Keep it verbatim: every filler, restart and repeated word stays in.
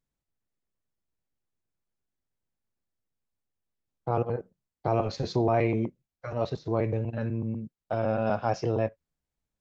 Kalau kalau sesuai kalau sesuai dengan eh, hasil lab